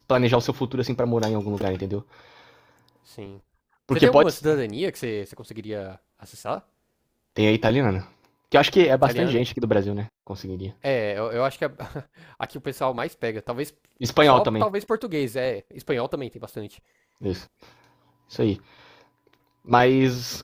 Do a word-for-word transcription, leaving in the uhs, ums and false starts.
planejar o seu futuro, assim, pra morar em algum lugar, entendeu? Sim. Porque você tem pode... alguma cidadania que você, você conseguiria acessar? Tem a italiana. Que eu acho que é bastante italiana. Gente aqui do Brasil, né? Conseguiria. É, eu, eu acho que é... aqui o pessoal mais pega. Talvez... Espanhol só, também. Talvez português, é. Espanhol também tem bastante. Isso. Isso aí. Mas...